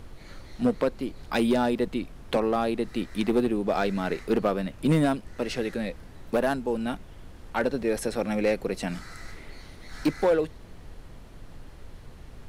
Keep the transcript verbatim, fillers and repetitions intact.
മുപ്പത്തി അയ്യായിരത്തി തൊള്ളായിരത്തി ഇരുപത് രൂപ ആയി മാറി ഒരു പവന്. ഇനി നാം പരിശോധിക്കുന്നത് വരാൻ പോകുന്ന അടുത്ത ദിവസത്തെ സ്വർണ്ണവിലയെക്കുറിച്ചാണ്. ഇപ്പോൾ